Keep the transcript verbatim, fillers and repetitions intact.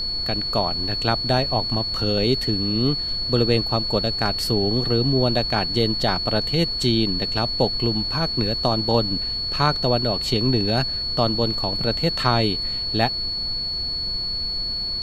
กันก่อนนะครับได้ออกมาเผยถึงบริเวณความกดอากาศสูงหรือมวลอากาศเย็นจากประเทศจีนนะครับปกคลุมภาคเหนือตอนบนภาคตะวันออกเฉียงเหนือตอนบนของประเทศไทยและ